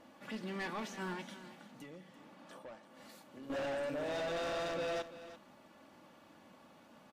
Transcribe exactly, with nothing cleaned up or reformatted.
Prise numéro cinq. deux, trois. La, la, la.